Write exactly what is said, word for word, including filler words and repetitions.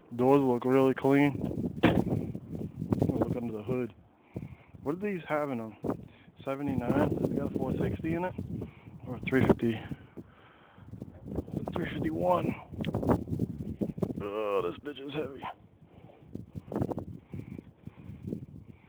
Doors look really clean. Look under the hood. What do these have in them? seventy-nine. They got a four sixty in it, or three fifty. three fifty-one. Oh, this bitch is heavy.